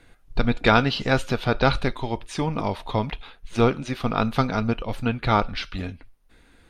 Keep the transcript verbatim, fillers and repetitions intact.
Damit gar nicht erst der Verdacht der Korruption aufkommt, sollten Sie von Anfang an mit offenen Karten spielen.